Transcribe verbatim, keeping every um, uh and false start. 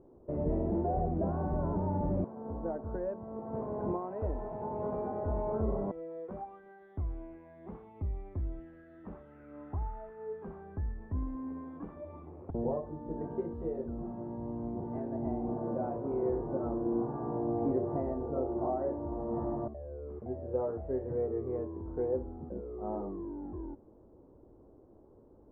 This is our crib. Come on in. Welcome to the kitchen and the hang. We got here some Peter Pan cooked art. This is our refrigerator here at the crib. Um,